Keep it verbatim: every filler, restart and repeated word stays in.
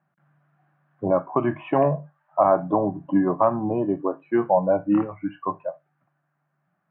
La production a donc dû ramener les voitures en navire jusqu'au Cap.